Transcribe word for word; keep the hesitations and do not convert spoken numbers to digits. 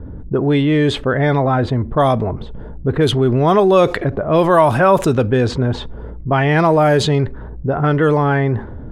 that we use for analyzing problems, because we want to look at the overall health of the business by analyzing the underlying